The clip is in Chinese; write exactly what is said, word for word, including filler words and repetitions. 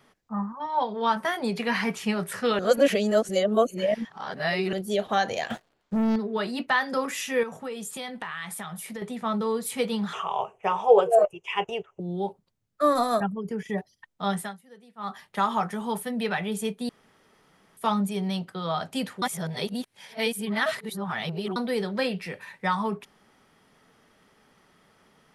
哦，哇，那你这个还挺有策略。额子是你都写好写好的娱乐计划的呀？嗯，我一般都是会先把想去的地方都确定好，然后我自己查地图，嗯嗯然后就是呃想去的地方找好之后，分别把这些地放进那个地图上的一呃相对的位置，然后